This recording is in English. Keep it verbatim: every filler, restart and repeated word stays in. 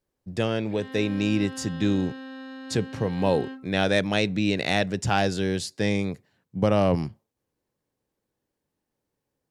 done what they needed to do to promote. Now that might be an advertiser's thing, but um